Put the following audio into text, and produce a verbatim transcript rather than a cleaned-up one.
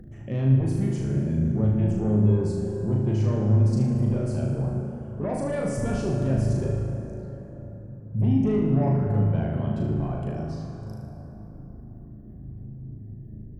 and his future and what his role is with the Charlotte Hornets team if he does have one. But also we have a special guest today. The David Walker coming back onto the podcast.